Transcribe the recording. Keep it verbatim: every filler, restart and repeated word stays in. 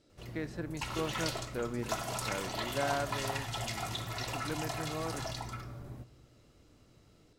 que hacer mis cosas, tengo mis responsabilidades, simplemente no